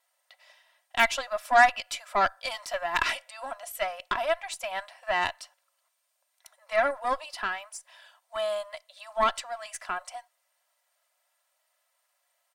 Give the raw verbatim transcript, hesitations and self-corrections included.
Actually, before I get too far into that, I do want to say I understand that there will be times when you want to release content